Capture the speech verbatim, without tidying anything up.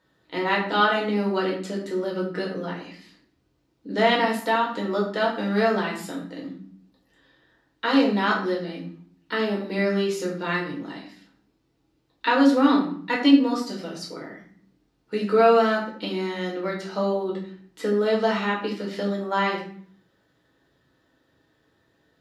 and I thought I knew what it took to live a good life. Then I stopped and looked up and realized something. I am not living. I am merely surviving life. I was wrong. I think most of us were. We grow up and we're told to live a happy, fulfilling life.